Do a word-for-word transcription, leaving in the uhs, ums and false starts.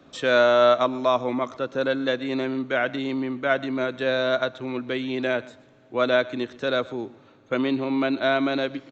شاء الله ما اقتتل الذين من بعدهم من بعد ما جاءتهم البينات ولكن اختلفوا فمنهم من آمن